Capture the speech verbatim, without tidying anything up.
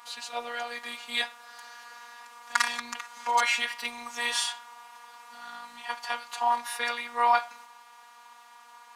this other L E D here. And by shifting this, um, you have to have the time fairly right.